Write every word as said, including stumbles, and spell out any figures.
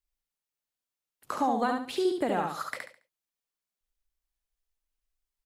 Cólan píbereach.